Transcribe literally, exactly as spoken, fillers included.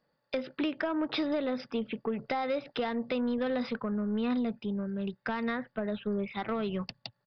explica muchas de las dificultades que han tenido las economías latinoamericanas para su desarrollo.